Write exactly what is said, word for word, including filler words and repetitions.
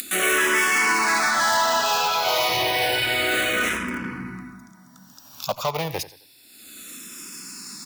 अब खबरें